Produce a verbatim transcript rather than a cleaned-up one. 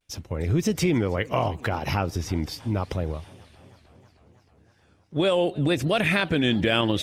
disappointing. Who's a team they're like, oh, God, how's this team not playing well? Well, with what happened in Dallas